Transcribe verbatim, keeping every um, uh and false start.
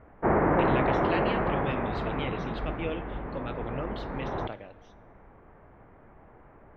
En la Castlania trobem els Banyeres i els Papiol com a cognoms més destacats.